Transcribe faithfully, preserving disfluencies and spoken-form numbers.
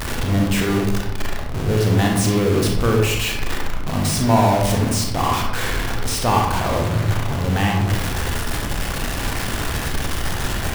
And true, there's a Nancy who was perched on a small from its stalk, the stalk, however, of the man.